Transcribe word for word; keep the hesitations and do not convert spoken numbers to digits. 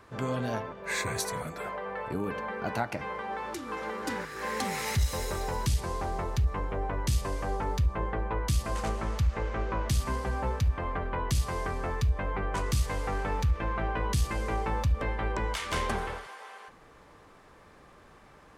Birne. Scheiß die Wand an. Gut, Attacke.